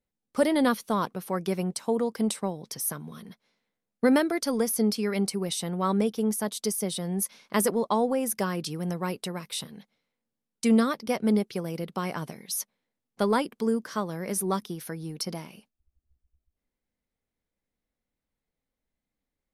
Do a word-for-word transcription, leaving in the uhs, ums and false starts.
Put in enough thought before giving total control to someone. Remember to listen to your intuition while making such decisions, as it will always guide you in the right direction. Do not get manipulated by others. The light blue color is lucky for you today.